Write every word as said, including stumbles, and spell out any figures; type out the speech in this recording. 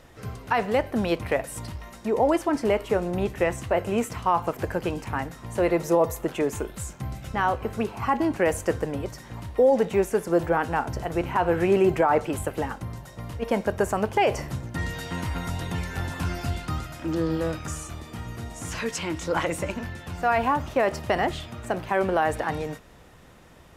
I've let the meat rest. You always want to let your meat rest for at least half of the cooking time, so it absorbs the juices. Now, if we hadn't rested the meat, all the juices would run out and we'd have a really dry piece of lamb. We can put this on the plate. It looks so tantalizing. So I have here to finish some caramelized onion.